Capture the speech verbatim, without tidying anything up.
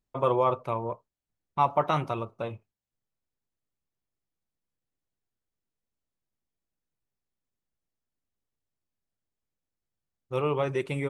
पर वार था वो। हाँ पठान था लगता है। जरूर भाई देखेंगे।